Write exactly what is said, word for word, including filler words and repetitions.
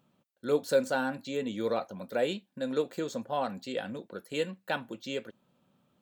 ลูกเซินซานเจียนิยุรัฐมนตรีหนึ่งลูกคิวสมพรเจียอนุประเทศกัมพูชี